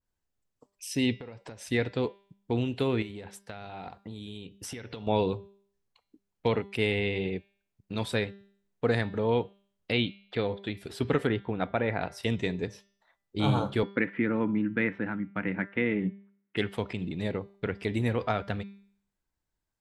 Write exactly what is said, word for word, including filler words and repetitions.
Sí, pero hasta cierto punto y hasta y cierto modo. Porque, no sé, por ejemplo, hey, yo estoy f- súper feliz con una pareja, ¿sí entiendes? Y Ajá. yo prefiero mil veces a mi pareja que, que el fucking dinero. Pero es que el dinero ah, también